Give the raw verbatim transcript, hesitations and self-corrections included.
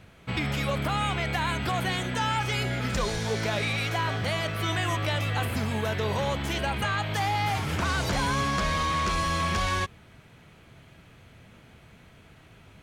息を止めた午前ごじ、情を嗅いだ熱目をかみ、明日はどっちださって